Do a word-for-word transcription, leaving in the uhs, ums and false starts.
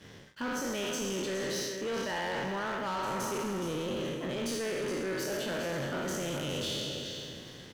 Help to make teenagers feel better, more involved in the student community, and integrate with the groups of children of the same age.